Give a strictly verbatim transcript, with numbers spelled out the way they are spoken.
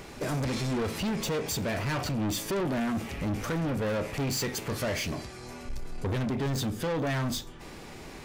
I'm going to give you a few tips about how to use fill down in Primavera P six Professional. We're going to be doing some fill downs